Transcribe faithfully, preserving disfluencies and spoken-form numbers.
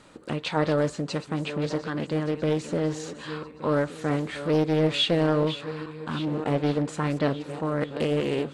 I try to listen to French music on a daily basis, or a French radio show. Um, I've even signed up for a